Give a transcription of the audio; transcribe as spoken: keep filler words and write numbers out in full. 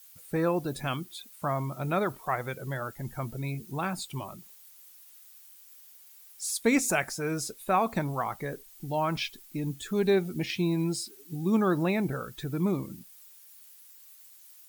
failed attempt from another private American company last month. SpaceX's Falcon rocket launched Intuitive Machines' lunar lander to the moon.